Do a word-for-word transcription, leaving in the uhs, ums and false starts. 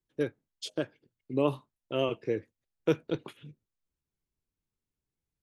Eh, cioè no? Ah, okay.